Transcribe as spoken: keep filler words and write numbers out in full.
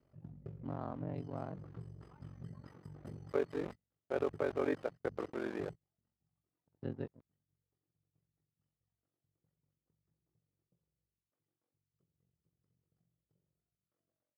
No, me da igual. Pues sí, pero pues ahorita, ¿qué preferiría? Desde...